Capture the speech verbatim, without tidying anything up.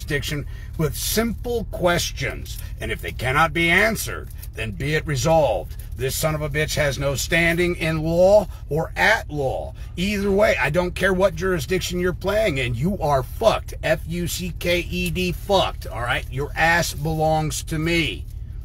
jurisdiction with simple questions, and if they cannot be answered, then be it resolved. This son of a bitch has no standing in law or at law. Either way, I don't care what jurisdiction you're playing in, you are fucked. F U C K E D, fucked, all right? Your ass belongs to me.